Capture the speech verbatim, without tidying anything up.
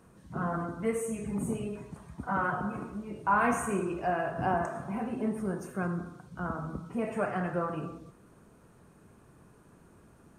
Um, this you can see, uh, you, you, I see a, a heavy influence from um, Pietro Annigoni.